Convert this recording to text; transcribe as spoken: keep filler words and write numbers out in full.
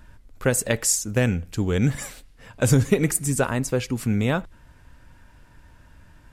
Press X then to win. Also wenigstens diese ein, zwei Stufen mehr.